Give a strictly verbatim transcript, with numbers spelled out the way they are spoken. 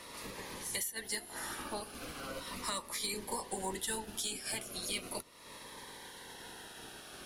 yasabye ko hakwigwa uburyo bwihariye bwo